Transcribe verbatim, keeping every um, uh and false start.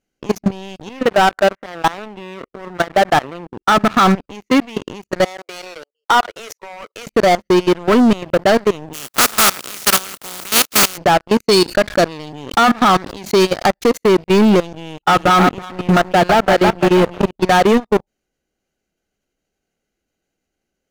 इसमें घी लगाकर फैलाएंगे और मैदा डालेंगे। अब हम इसे भी इस तरह बेल लेंगे। अब इसको इस तरह से रोल में बदल देंगे। अब हम इस रोल को बीच में धागे से कट कर लेंगे। अब हम इसे अच्छे से बेल लेंगे। अब हम इसमें मसाला भरेंगे, किनारियों को